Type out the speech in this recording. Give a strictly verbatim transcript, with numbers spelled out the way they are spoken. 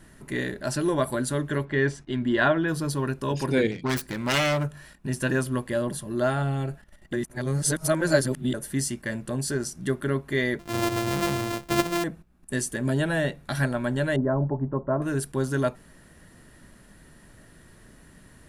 Que hacerlo bajo el sol creo que es inviable, o sea, sobre todo porque te Sí. puedes quemar, necesitarías bloqueador solar, los exámenes de seguridad física, entonces yo creo que este mañana, ajá, en la mañana y ya un poquito tarde después de la